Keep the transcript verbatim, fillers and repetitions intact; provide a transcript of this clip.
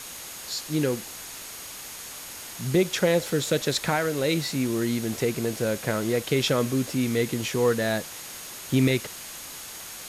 you know, big transfers such as Kyron Lacy were even taken into account. You had Kayshon Boutte making sure that he make